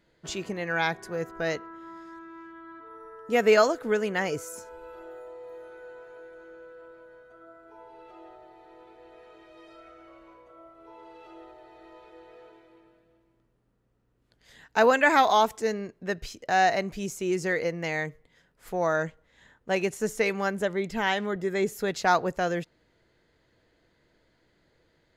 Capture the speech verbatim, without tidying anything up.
she can interact with, but yeah, they all look really nice. I wonder how often the uh, N P Cs are in there for. Like, it's the same ones every time, or do they switch out with others?